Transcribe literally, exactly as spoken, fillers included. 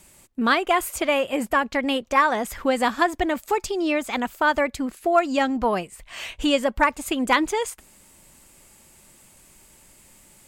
My guest today is Doctor Nate Dallas, who is a husband of fourteen years and a father to four young boys. He is a practicing dentist,